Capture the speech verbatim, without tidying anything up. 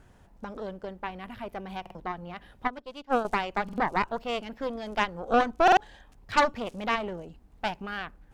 บังเอิญเกินไปนะถ้าใครจะมาแฮกหนูตอนนี้เพราะเมื่อกี้ที่โทรไปตอนที่บอกว่าโอเคงั้นคืนเงินกันหนูโอนปุ๊บเข้าเพจไม่ได้เลยแปลกมาก